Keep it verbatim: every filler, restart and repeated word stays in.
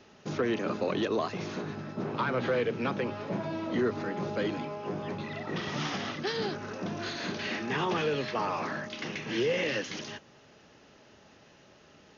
Afraid of all your life. I'm afraid of nothing. You're afraid of failing. Now, my little flower. Yes.